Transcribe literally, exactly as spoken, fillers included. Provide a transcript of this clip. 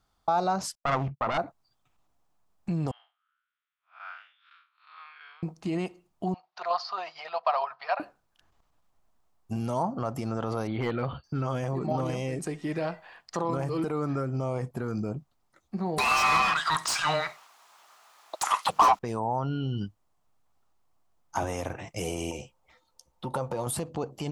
balas para disparar. No. ¿Tiene un trozo de hielo para golpear? No, no tiene trozo de hielo. No es, Demonio, no es, pensé que era Trundle. No es Trundle, no es Trundle. No. Campeón. A ver, eh, tu campeón se puede, tiene